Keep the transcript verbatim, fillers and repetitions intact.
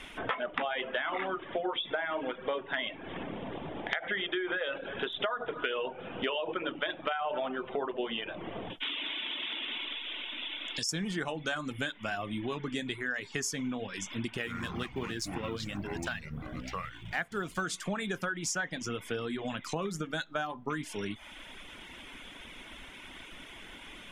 and apply downward force down with both hands. After you do this, to start the fill, you'll open the vent valve on your portable unit. As soon as you hold down the vent valve, you will begin to hear a hissing noise, indicating that liquid is flowing into the tank. After the first twenty to thirty seconds of the fill, you'll want to close the vent valve briefly